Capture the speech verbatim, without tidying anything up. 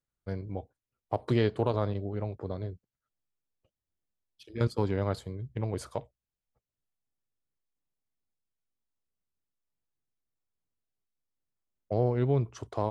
뭐 바쁘게 돌아다니고 이런 것보다는 쉬면서 여행할 수 있는 이런 거 있을까? 어, 일본 좋다.